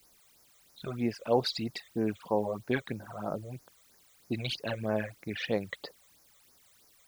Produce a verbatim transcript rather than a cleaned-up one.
So wie es aussieht, will Frau Birkenhagen sie nicht einmal geschenkt.